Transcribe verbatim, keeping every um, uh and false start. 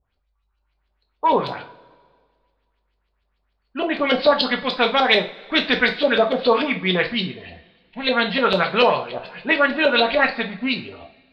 Ora, l'unico messaggio che può salvare queste persone da questa orribile fine è l'Evangelo della gloria, l'Evangelo della grazia di Dio.